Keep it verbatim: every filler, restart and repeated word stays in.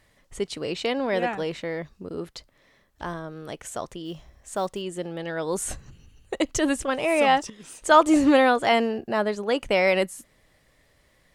situation where yeah. the glacier moved um, like salty, salties and minerals to this one area. Salties. Salties and minerals. And now there's a lake there, and it's